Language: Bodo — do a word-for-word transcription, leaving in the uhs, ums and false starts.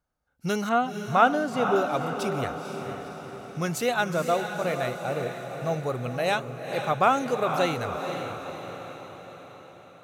नोंहा मानो जेबो आबुंथि गैया? मोनसे आनजादआव फरायनाय आरो नम्बर मोन्नाया एफाबां गोब्राब जायो नामा?